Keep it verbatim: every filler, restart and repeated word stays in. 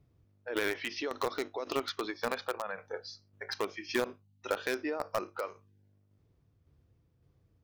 El edificio acoge cuatro exposiciones permanentes: Exposición Tragedia Alcalá.